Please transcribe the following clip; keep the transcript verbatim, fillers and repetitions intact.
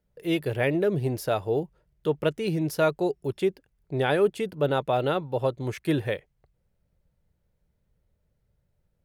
एक रैंडम हिंसा हो, तो प्रतिहिंसा को उचित, न्यायोचित बना पाना बहुत मुश्किल है